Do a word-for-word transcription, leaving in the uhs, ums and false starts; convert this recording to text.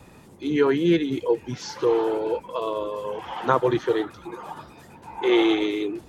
Io ieri ho visto uh, Napoli-Fiorentina e